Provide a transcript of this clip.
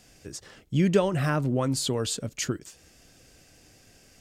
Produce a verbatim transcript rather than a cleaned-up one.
You don't have one source of truth.